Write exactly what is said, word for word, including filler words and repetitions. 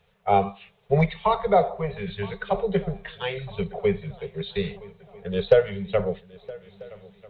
Um, when we talk about quizzes, there's a couple different kinds of quizzes that we're seeing, and there's several, even several